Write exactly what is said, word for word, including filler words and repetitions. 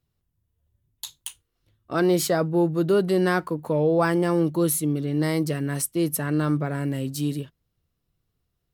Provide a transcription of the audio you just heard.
Ọnịsha bụ obodo dị n'akụkụ ọwụwa anyanwụ nke osimiri Niger na steeti Anambra, Nigeria.